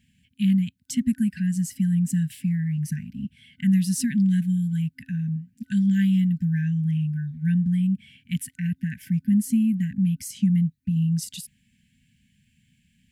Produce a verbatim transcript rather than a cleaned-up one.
And it typically causes feelings of fear or anxiety. And there's a certain level, like um, a lion growling or rumbling. It's at that frequency that makes human beings just